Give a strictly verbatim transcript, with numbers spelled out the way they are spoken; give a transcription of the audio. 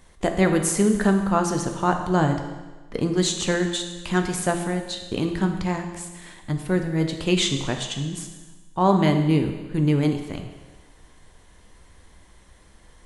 that there would soon come causes of hot blood, the English church, county suffrage, the income tax, and further education questions, all men knew who knew anything.